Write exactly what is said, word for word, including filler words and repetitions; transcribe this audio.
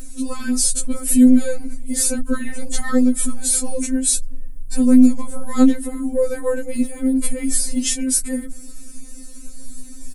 The last but a few men he separated entirely from his soldiers, telling them of a rendezvous where they were to meet him in case he should escape.